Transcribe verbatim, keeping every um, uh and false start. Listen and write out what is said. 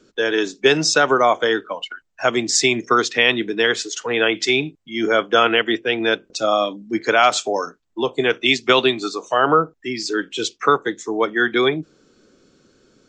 that has been severed off agriculture. Having seen firsthand, you've been there since twenty nineteen. You have done everything that uh, we could ask for. Looking at these buildings as a farmer, these are just perfect for what you're doing.